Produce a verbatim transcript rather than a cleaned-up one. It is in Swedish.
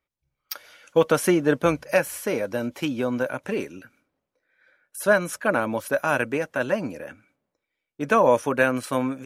åttasidor punkt se den tionde april. Svenskarna måste arbeta längre. Idag får den som